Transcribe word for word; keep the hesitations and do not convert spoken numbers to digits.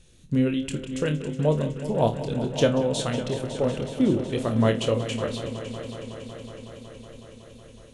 merely to the trend of modern thought and the general scientific point of view, if I might so express it.